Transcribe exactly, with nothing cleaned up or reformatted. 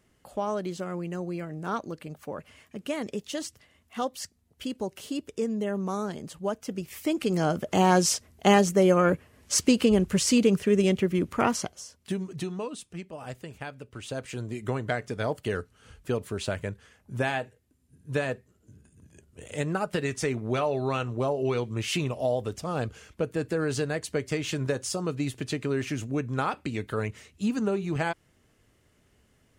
qualities are we know we are not looking for. Again, it just helps people keep in their minds what to be thinking of as as they are speaking and proceeding through the interview process. Do do most people, I think, have the perception, going back to the healthcare field for a second, that that and not that it's a well-run, well-oiled machine all the time, but that there is an expectation that some of these particular issues would not be occurring, even though you have